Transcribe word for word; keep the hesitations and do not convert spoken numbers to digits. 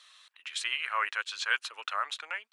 Did you see how he touched his head several times tonight?